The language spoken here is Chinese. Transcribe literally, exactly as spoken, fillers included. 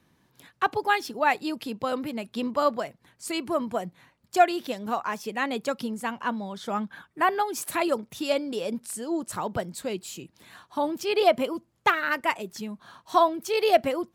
啊，不管是我的有机保养品的金宝贝、水喷喷、祝你幸福，也是咱的足轻松按摩霜，咱拢是采用天然植物草本萃取，防止你的皮肤打甲会痒，防止你的皮肤